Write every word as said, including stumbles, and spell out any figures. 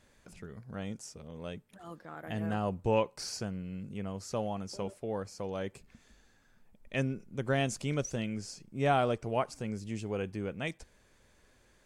through, right? So like, oh god, I and know. Now books and you know so on and so forth. So like, in the grand scheme of things, yeah, I like to watch things. Usually, what I do at night.